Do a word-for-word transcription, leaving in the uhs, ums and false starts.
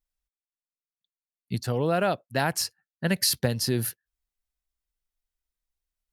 You total that up. That's an expensive